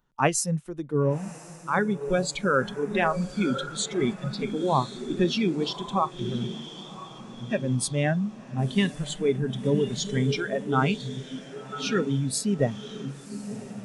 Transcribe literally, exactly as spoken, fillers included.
I send for the girl. I request her to go down with you to the street and take a walk, because you wish to talk to her. Heavens, man, I can't persuade her to go with a stranger at night. Surely you see that.